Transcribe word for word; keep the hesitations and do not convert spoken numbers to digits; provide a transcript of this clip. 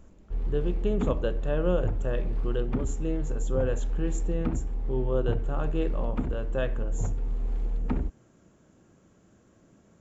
The victims of the terror attack included Muslims as well as Christians who were the target of the attackers.